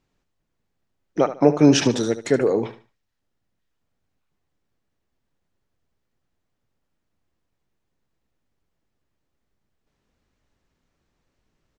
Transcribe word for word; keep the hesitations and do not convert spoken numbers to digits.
لا، ممكن مش متذكره أوي.